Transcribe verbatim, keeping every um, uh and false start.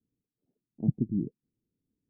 After the